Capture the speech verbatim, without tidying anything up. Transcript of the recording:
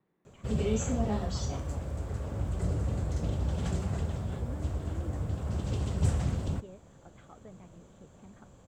讨论大家也可以参考。